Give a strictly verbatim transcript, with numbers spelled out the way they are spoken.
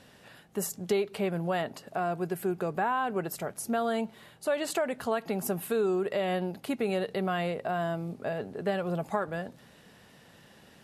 This date came and went. Uh, would the food go bad? Would it start smelling? So I just started collecting some food and keeping it in my, um, uh, then it was an apartment.